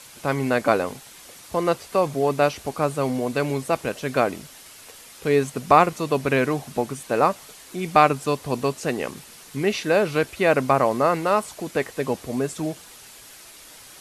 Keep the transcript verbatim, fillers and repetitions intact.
Tami na galę. Ponadto włodarz pokazał młodemu zaplecze gali. To jest bardzo dobry ruch Boxdela i bardzo to doceniam. Myślę, że P R Barona na skutek tego pomysłu